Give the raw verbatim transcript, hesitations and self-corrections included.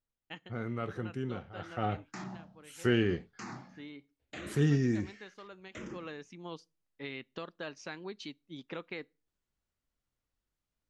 En Una Argentina, torta en ajá. Argentina, por ejemplo. Sí, Sí, aquí sí. prácticamente solo en México le decimos eh, torta al sándwich y, y creo que